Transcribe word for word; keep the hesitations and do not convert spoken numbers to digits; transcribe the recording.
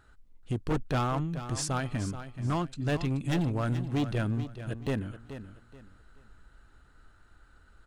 he put down beside him, not letting anyone read them at dinner.